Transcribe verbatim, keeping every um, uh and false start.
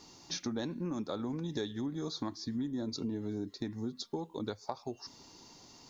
Studenten und Alumni der Julius-Maximilians-Universität Würzburg und der Fachhochschule